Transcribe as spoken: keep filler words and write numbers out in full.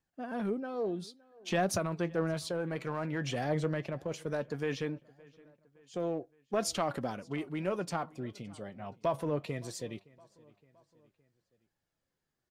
Uh, who knows? Jets, I don't think they're necessarily making a run. Your Jags are making a push for that division. So let's talk about it. We we know the top three teams right now: Buffalo, Kansas City.